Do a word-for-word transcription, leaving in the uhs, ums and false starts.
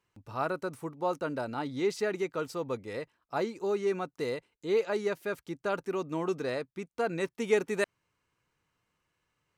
ಭಾರತದ್ ಫುಟ್ಬಾಲ್ ತಂಡನ ಏಷ್ಯಾಡ್ಗೆ ಕಳ್ಸೋ ಬಗ್ಗೆ I O A ಮತ್ತೆ ಎ ಐ ಎಫ್ ಎಫ್ ಕಿತ್ತಾಡ್ತಿರೋದ್ ನೋಡುದ್ರೆ ಪಿತ್ತ ನೆತ್ತಿಗೇರ್ತಿದೆ.